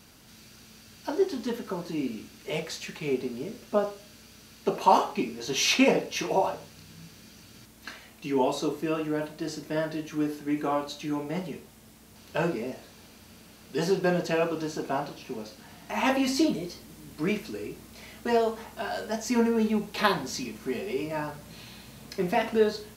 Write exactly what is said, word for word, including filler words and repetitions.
a little difficulty extricating it, but the parking is a sheer joy. Do you also feel you're at a disadvantage with regards to your menu? Oh yes. This has been a terrible disadvantage to us. Have you seen it? Briefly. Well, uh, that's the only way you can see it, really. Uh, in fact, there's